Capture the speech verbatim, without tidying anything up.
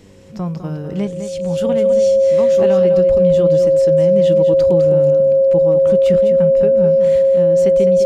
Entendre Lali. Bonjour Lali. Bonjour. Alors les deux premiers jours de cette semaine et je vous retrouve pour clôturer un peu euh, cette émission.